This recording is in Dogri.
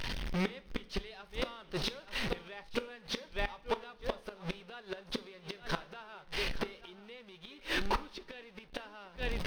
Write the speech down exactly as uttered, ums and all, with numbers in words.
में पिछले हफ्ते रेस्टोरेंट च अपना पसंदीदा लंच व्यंजन खादा हा ते इन्ने मिगी खुश करी दित्ता हा।